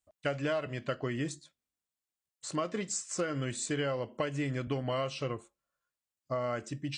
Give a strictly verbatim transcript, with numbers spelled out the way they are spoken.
А для армии такой есть? Смотрите сцену из сериала «Падение дома Ашеров». А, типичный